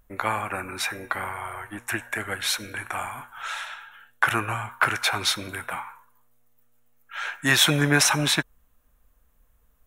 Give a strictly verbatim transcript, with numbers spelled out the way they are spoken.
라는 생각이 들 때가 있습니다. 그러나 그렇지 않습니다. 예수님의 삼십